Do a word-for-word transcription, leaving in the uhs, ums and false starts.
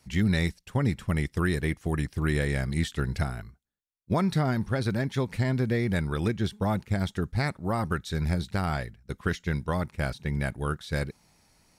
June eighth, twenty twenty-three at eight forty-three a m Eastern Time. One-time presidential candidate and religious broadcaster Pat Robertson has died, the Christian Broadcasting Network said.